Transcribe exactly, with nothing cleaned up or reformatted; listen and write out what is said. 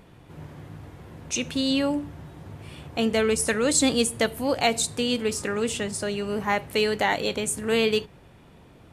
G P U, and the resolution is the full H D resolution, so you will have feel that it is really